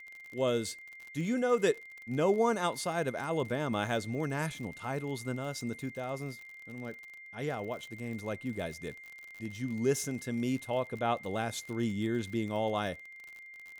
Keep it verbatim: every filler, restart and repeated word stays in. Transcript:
was, do you know that no one outside of Alabama has more national titles than us in the two thousands? And I'm like, oh, yeah, I watched the games like you guys did. Did you listen to me talk about the last three years being all I